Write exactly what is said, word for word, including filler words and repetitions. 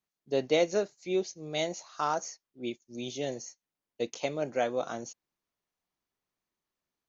The desert fills men's hearts with visions, the camel driver answered.